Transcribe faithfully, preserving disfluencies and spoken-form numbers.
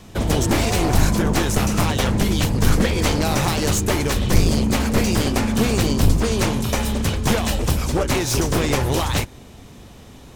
Meaning there is a higher being, meaning a higher state of being, meaning, meaning, meaning. Yo, what is your way of life?